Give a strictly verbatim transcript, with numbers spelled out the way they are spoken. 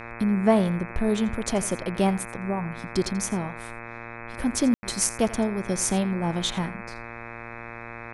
In vain the Persian protested against the wrong he did himself. He continued to scatter with the same lavish hand.